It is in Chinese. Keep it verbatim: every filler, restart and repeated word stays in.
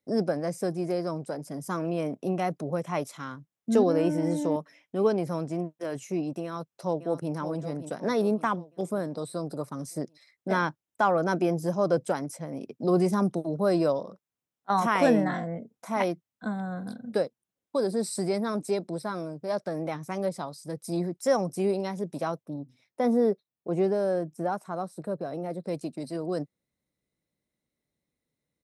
日本在设计这种转乘上面应该不会太差。就我的意思是说，嗯、如果你从金泽去一定要透过平常温泉转，那一定大部分人都是用这个方式。那到了那边之后的转乘，逻辑上不会有太、哦、困难，太嗯对，或者是时间上接不上，要等两三个小时的机会，这种机率应该是比较低。但是我觉得只要查到时刻表，应该就可以解决这个问题。